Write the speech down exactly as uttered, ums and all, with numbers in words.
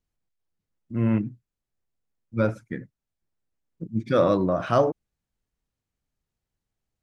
امم. بس كده. ان شاء الله حاول.